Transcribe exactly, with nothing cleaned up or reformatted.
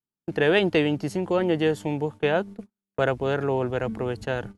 Entre veinte y veinticinco años ya es un bosque apto para poderlo volver a aprovechar